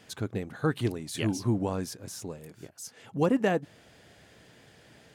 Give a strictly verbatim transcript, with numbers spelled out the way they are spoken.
cook named Hercules, who, yes. who was a slave. Yes. What did that